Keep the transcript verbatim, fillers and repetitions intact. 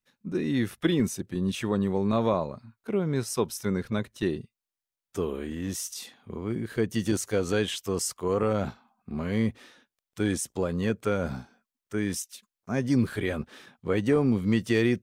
Да и в принципе ничего не волновало, кроме собственных ногтей. «То есть вы хотите сказать, что скоро мы, то есть планета, то есть один хрен, войдем в метеорит